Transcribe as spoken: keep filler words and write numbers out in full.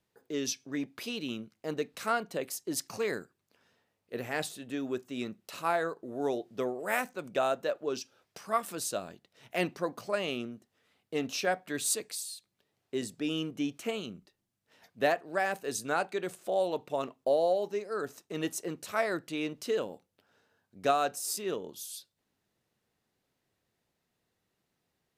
is repeating and the context is clear. It has to do with the entire world, the wrath of God that was prophesied and proclaimed in chapter six is being detained. That wrath is not going to fall upon all the earth in its entirety until God seals